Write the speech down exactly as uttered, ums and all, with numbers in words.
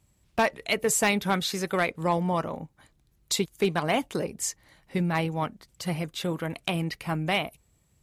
But at the same time, she's a great role model to female athletes who may want to have children and come back.